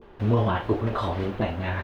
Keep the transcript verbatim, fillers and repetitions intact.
เมื่อวานกูเพิ่งขอมึงแต่งงาน